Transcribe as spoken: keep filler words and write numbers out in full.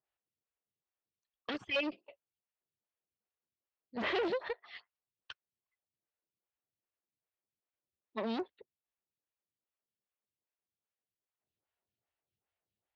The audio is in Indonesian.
Asik. Mhm.